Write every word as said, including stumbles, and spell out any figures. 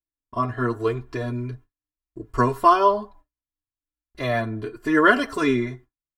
on her LinkedIn profile. And theoretically,